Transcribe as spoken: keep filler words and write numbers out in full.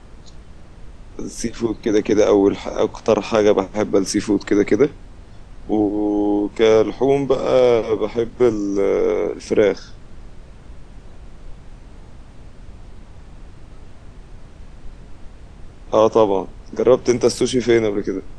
السي فود كده كده اول ح... اكتر حاجة بحب السي فود كده كده. وكلحوم بقى بحب ال- الفراخ. اه طبعا. جربت انت السوشي فين قبل كده؟